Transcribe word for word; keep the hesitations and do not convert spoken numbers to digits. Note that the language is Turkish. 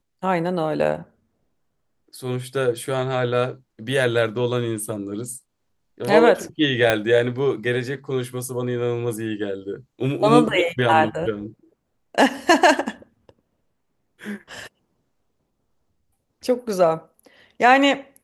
Aynen öyle. Sonuçta şu an hala bir yerlerde olan insanlarız. Ya vallahi Evet. çok iyi geldi. Yani bu gelecek konuşması bana inanılmaz iyi geldi. Um Bana da umudum iyi uyandı geldi. şu an. Çok güzel. Yani